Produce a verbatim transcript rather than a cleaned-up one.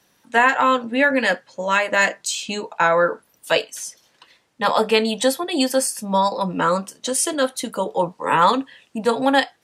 that on, we are going to apply that to our face. Now again, you just want to use a small amount, just enough to go around. You don't want to